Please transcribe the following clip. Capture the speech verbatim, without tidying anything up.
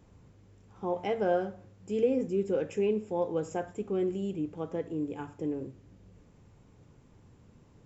however delays due to a train fault were subsequently reported in the afternoon